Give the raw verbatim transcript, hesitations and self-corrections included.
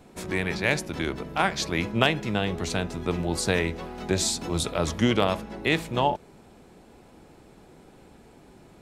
The N H S to do it, but actually ninety-nine percent of them will say this was as good of, if not